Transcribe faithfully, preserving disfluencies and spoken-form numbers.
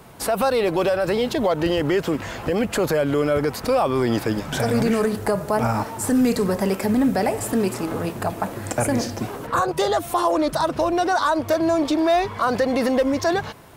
ሰፈሬ ለጎዳና ተኝቼ ጓደኛዬ ቤቱን የምቾት ያለው ነገር ትቶ አበበኝ ተኝ ሰሪ ሊኖር ይገባል ስሜቱ በተለይ ከምንም በላይ ስሜት ሊኖር ይገባል አንተ ለፋውን የጣርከውን ነገር አንተ ነው እንጂ አንተ እንዴት እንደሚጥል